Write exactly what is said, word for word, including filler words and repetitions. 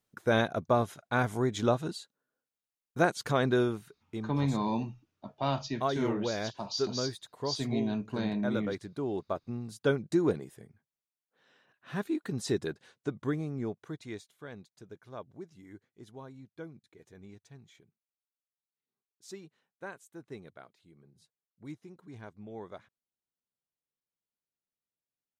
they're above average lovers? That's kind of impossible. Coming home, a party of Are tourists you aware that most crosswalk and, and elevator door buttons don't do anything? Have you considered that bringing your prettiest friend to the club with you is why you don't get any attention? See, that's the thing about humans. We think we have more of a